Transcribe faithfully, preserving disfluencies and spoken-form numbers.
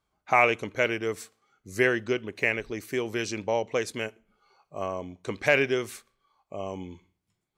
highly competitive, very good mechanically, field vision, ball placement, um, competitive, um,